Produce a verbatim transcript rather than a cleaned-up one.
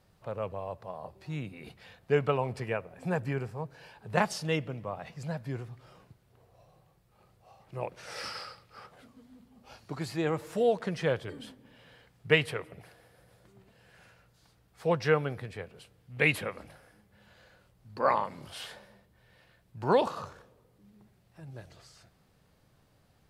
Ba-da-ba-ba-pee. They belong together. Isn't that beautiful? That's nebenbei. Isn't that beautiful? Not. Because there are four concertos. Beethoven. Four German concertos. Beethoven. Brahms. Bruch. And Mendelssohn.